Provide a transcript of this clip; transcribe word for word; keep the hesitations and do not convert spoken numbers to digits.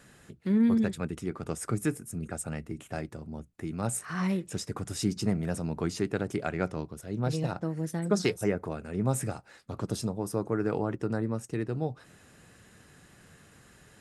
う僕たん。ちもできることを少しずつ積み重ねていきたいと思っています。はい。そして今年いちねん皆さんもご一緒いただきありがとうございあましりがた。とうござい少します。早くはなりますが、まあ、今年の放送はこれで終わりとなりますけれども、